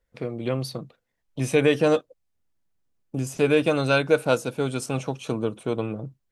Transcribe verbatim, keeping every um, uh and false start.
yapıyorum biliyor musun? Lisedeyken lisedeyken özellikle felsefe hocasını çok çıldırtıyordum ben.